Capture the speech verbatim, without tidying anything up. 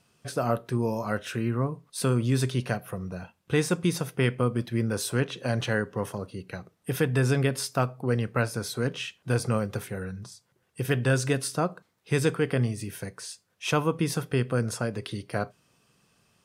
the R two or R three row, so use a keycap from there. Place a piece of paper between the switch and cherry profile keycap. If it doesn't get stuck when you press the switch, there's no interference. If it does get stuck, here's a quick and easy fix. Shove a piece of paper inside the keycap